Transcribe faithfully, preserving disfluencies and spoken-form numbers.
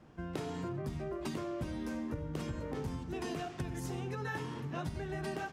Live it up every single night. Help me live it up.